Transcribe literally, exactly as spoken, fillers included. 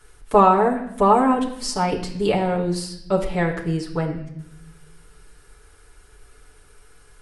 Far, far out of sight the arrows of Heracles went.